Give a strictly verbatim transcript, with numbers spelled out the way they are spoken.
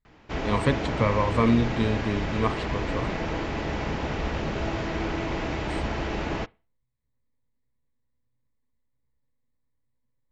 Et en fait, tu peux avoir vingt minutes de, de, de marche, quoi, tu vois.